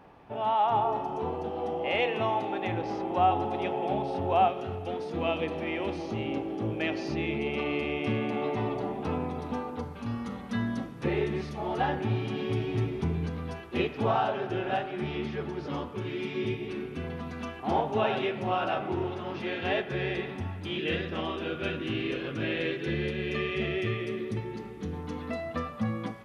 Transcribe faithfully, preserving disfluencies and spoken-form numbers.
Et l'emmener le soir, vous dire bonsoir, bonsoir et puis aussi merci. Vénus mon ami, étoile de la nuit, je vous en prie, envoyez-moi l'amour dont j'ai rêvé, il est temps de venir m'aider.